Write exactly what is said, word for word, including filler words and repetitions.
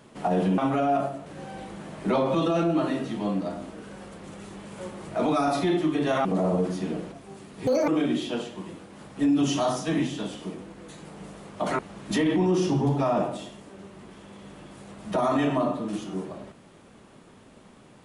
আয়োজন। আমরা রক্তদান মানে জীবনদান, এবং আজকের যুগে যারা করা হয়েছিল বিশ্বাস করি, হিন্দু শাস্ত্রে বিশ্বাস করি, যে কোনো শুভ কাজ দানের মাধ্যমে শুরু হয়।